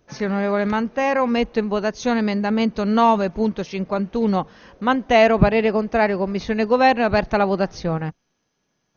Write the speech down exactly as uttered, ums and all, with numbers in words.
Sì, onorevole Mantero, metto in votazione emendamento nove punto cinquantuno Mantero, parere contrario Commissione Governo, è aperta la votazione.